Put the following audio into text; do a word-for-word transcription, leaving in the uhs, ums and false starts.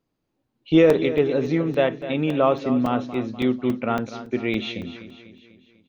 Here it is assumed that any loss in mass is due to transpiration.